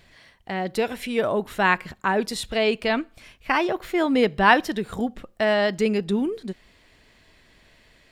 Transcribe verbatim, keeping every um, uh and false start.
Uh, durf je je ook vaker uit te spreken. Ga je ook veel meer buiten de groep uh, dingen doen.